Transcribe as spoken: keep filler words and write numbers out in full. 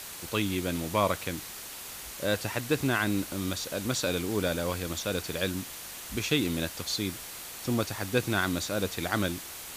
طيبا مباركا. تحدثنا عن المسألة الأولى لا وهي مسألة العلم بشيء من التفصيل، ثم تحدثنا عن مسألة العمل